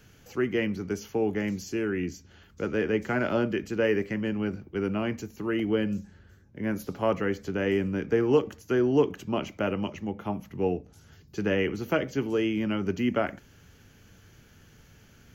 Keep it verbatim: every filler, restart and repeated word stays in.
three games of this four-game series. But they, they kind of earned it today. They came in with, with a nine to three win against the Padres today, and they, they looked they looked much better, much more comfortable today. It was effectively, you know, the D-back